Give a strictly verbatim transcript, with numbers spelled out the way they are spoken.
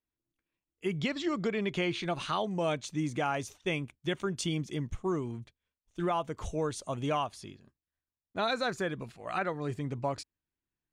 it gives you a good indication of how much these guys think different teams improved throughout the course of the offseason. Now, as I've said it before, I don't really think the Bucs